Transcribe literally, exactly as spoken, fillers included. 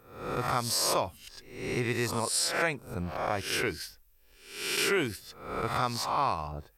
becomes soft if it is not strengthened by truth. Truth becomes hard